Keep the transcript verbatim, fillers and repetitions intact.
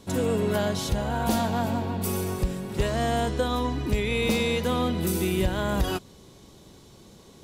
တို့အရှာပြတ်သုံးနေသောလူတရား